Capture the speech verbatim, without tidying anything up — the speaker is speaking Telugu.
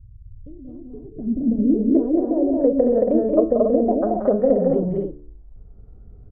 చాలా కాలం క్రితం నుండి ఒక మూల అంశంగా ఉంది.